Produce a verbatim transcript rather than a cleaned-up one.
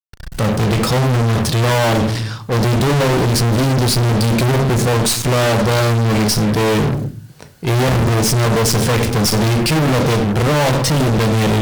För att det kommer material och det är då liksom videorna dyker upp i folks flöden och liksom det är den snabbhetseffekten, så det är kul att det är ett bra team där nere i